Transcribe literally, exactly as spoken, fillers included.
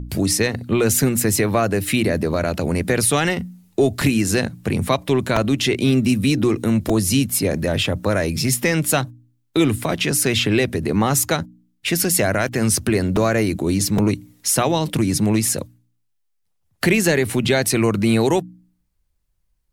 puse, lăsând să se vadă firea adevărată a unei persoane, o criză, prin faptul că aduce individul în poziția de a-și apăra existența, îl face să-și lepede masca și să se arate în splendoarea egoismului sau altruismului său. Criza refugiaților din Europa